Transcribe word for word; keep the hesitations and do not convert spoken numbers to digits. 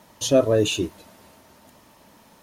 s'ha reeixit.